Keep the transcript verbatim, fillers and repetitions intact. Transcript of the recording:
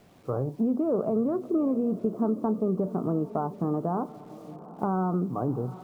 Right. You do, and your community becomes something different when you foster and adopt. Um, Mine did.